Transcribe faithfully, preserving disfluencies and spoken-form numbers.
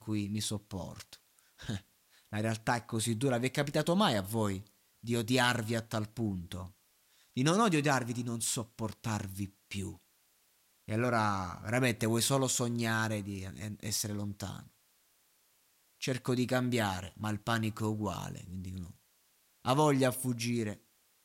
cui mi sopporto. La realtà è così dura. Vi è capitato mai a voi di odiarvi a tal punto? Di non di odiarvi, di non sopportarvi più. E allora veramente vuoi solo sognare di essere lontano. Cerco di cambiare, ma il panico è uguale, quindi no. Ha voglia a fuggire,